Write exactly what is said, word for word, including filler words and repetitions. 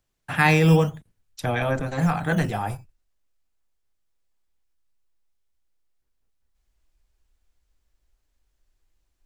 Hay luôn. Trời ơi, tôi thấy họ rất là giỏi.